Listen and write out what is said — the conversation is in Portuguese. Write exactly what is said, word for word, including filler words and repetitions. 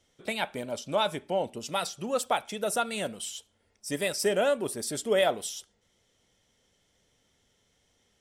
Tem apenas nove pontos, mas duas partidas a menos. Se vencer ambos esses duelos,